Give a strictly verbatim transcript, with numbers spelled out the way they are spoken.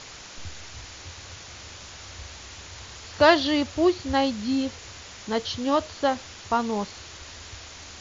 скажи пусть найди начнется понос